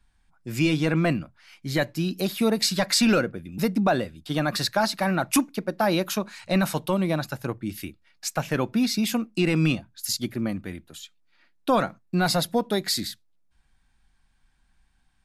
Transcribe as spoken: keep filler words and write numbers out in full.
Διεγερμένο. Γιατί έχει όρεξη για ξύλο, ρε παιδί μου. Δεν την παλεύει. Και για να ξεσκάσει, κάνει ένα τσουπ και πετάει έξω ένα φωτόνιο για να σταθεροποιηθεί. Σταθεροποίηση ίσον ηρεμία στη συγκεκριμένη περίπτωση. Τώρα, να σας πω το εξής.